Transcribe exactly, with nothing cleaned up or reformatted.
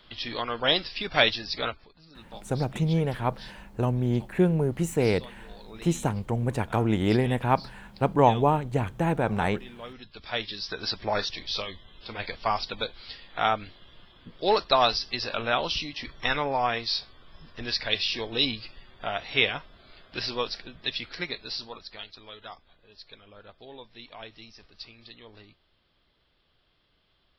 สำหรับที่นี่นะครับเรามีเครื่องมือพิเศษที่สั่งตรงมาจากเกาหลีเลยนะครับรับรองว่าอยากได้แบบไหนall it does is it allows you to analyze, in this case, your league uh, here. This is what it's, if you click it, this is what it's going to load up. It's going to load up all of the I Ds of the teams in your league.